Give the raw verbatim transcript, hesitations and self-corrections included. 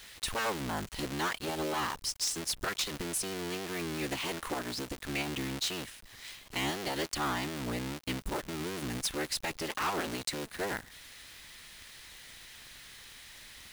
Twelve months had not yet elapsed since Birch had been seen lingering near the headquarters of the Commander-in-Chief, and at a time when important movements were expected hourly to occur.